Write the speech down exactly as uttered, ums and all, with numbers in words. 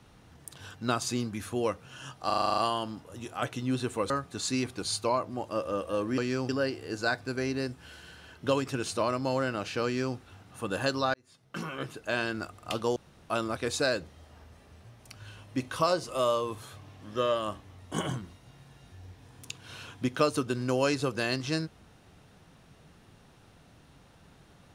not seen before. Um, I can use it for to see if the start uh, uh, relay is activated. Going to the starter mode, and I'll show you for the headlights. And I'll go, and like I said, because of the because of the noise of the engine,